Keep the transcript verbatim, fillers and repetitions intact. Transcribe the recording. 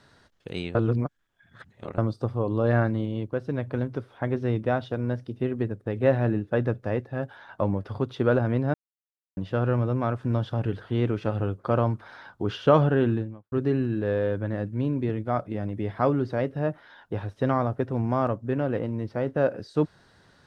في اي. قال يا مصطفى، والله يعني كويس انك اتكلمت في حاجة زي دي، عشان ناس كتير بتتجاهل الفايدة بتاعتها او ما تاخدش بالها منها. يعني شهر رمضان معروف انه شهر الخير وشهر الكرم، والشهر اللي المفروض البني ادمين بيرجعوا يعني بيحاولوا ساعتها يحسنوا علاقتهم مع ربنا، لان ساعتها الصبح